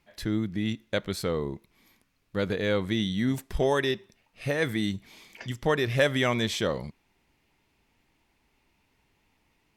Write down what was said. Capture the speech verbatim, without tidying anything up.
to the episode. Brother L V, you've poured it heavy. You've poured it heavy on this show.